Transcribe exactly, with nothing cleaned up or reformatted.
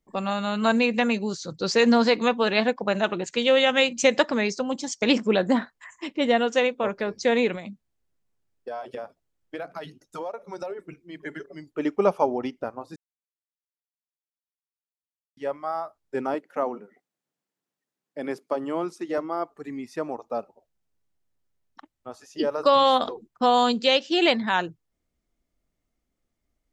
o no, no, no ni de mi gusto. Entonces no sé qué me podrías recomendar, porque es que yo ya me siento que me he visto muchas películas ya, que ya no sé ni por Ok, qué opción irme. ya, ya. Mira, ay, te voy a recomendar mi, pel- mi pe- mi película favorita, no sé si se llama The Nightcrawler. En español se llama Primicia Mortal. No sé si Y ya la has con, visto. con Jake Gyllenhaal.